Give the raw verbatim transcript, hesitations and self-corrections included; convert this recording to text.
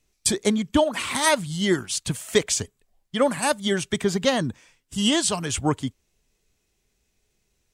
to, and you don't have years to fix it. You don't have years because, again, he is on his rookie